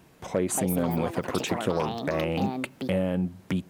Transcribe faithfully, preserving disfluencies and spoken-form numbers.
placing them with a particular bank, and be